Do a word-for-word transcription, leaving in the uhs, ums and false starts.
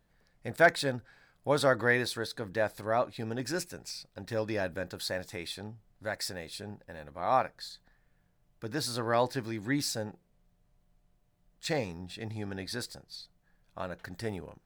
Infection was our greatest risk of death throughout human existence until the advent of sanitation, vaccination, and antibiotics. But this is a relatively recent change in human existence on a continuum.